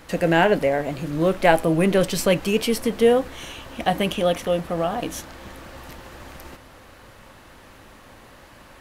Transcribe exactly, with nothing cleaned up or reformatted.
took him out of there, and he looked out the windows just like Deej used to do. I think he likes going for rides.